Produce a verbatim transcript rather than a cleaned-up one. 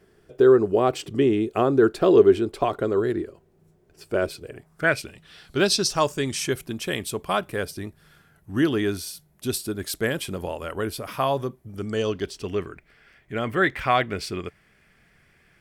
there and watched me on their television talk on the radio. It's fascinating. Fascinating. But that's just how things shift and change. So podcasting really is just an expansion of all that, right? It's how the, the mail gets delivered. You know, I'm very cognizant of the